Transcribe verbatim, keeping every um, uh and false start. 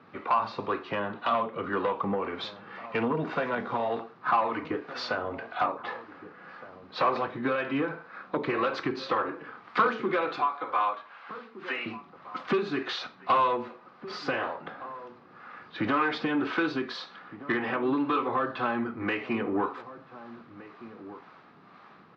you possibly can out of your locomotives in a little thing I call How to Get the Sound Out. Sounds like a good idea? Okay, let's get started. First, we got to talk about the physics of sound. So if you don't understand the physics, you're going to have a little bit of a hard time making it work.